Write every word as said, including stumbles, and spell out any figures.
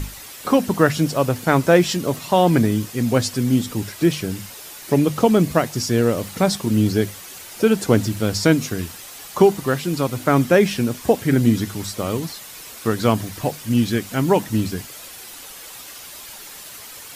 Chord progressions are the foundation of harmony in Western musical tradition, from the common practice era of classical music to the twenty-first century. Chord progressions are the foundation of popular musical styles, for example pop music and rock music.